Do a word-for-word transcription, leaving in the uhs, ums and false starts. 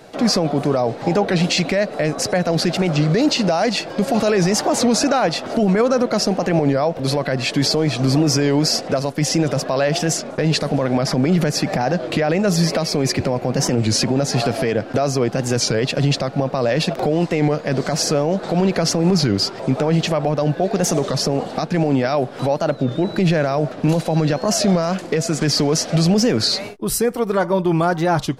instituição cultural. Então o que a gente quer é despertar um sentimento de identidade do fortalezense com a sua cidade. Por meio da educação patrimonial, dos locais de instituições, dos museus, das oficinas, das palestras, a gente está com uma programação bem diversificada, que além das visitações que estão acontecendo de segunda a sexta-feira, das oito às dezessete, a gente está com uma palestra com o tema educação, comunicação e museus. Então a gente vai abordar um pouco dessa educação patrimonial voltada para o público em geral, numa forma de aproximar essas pessoas dos museus. O Centro Dragão do Mar de Arte